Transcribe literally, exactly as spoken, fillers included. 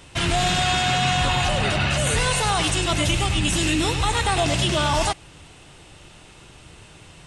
さあさあ、一度デリカキにするの？あなたの目利きは